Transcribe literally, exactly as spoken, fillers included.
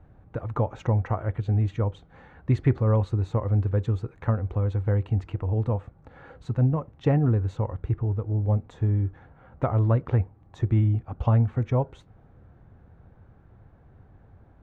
that have got strong track records in these jobs. These people are also the sort of individuals that the current employers are very keen to keep a hold of. So they're not generally the sort of people that will want to, that are likely to be applying for jobs.